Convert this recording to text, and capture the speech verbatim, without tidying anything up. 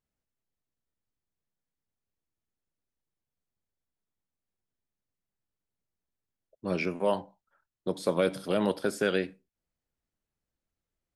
Ouais, je vois. Donc, ça va être vraiment très serré.